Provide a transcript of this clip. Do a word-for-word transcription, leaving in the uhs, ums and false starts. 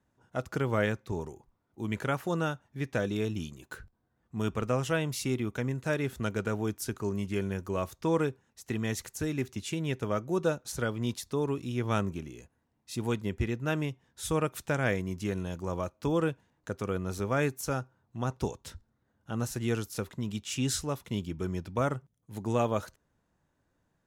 Открывая Тору. У микрофона Виталий Алиник. Мы продолжаем серию комментариев на годовой цикл недельных глав Торы, стремясь к цели в течение этого года сравнить Тору и Евангелие. Сегодня перед нами сорок вторая недельная глава Торы, которая называется «Матот». Она содержится в книге «Числа», в книге «Бамидбар», в главах